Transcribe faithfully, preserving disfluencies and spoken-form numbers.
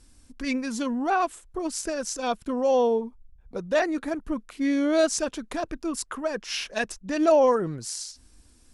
Shopping is a rough process after all, but then you can procure such a capital scratch at Delorme's.